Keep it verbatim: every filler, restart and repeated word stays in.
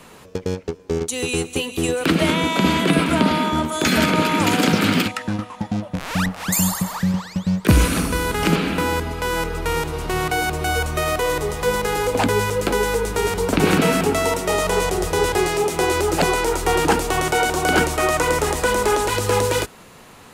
Do you think you're better off alone?